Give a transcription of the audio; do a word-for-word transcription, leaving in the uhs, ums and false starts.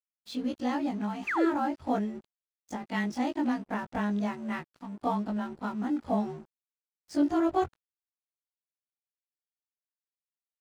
ชีวิตแล้วอย่างน้อยห้าร้อยคนจากการใช้กำลังปราบปรามอย่างหนักของกองกำลังความมั่นคงศูนย์ทรพ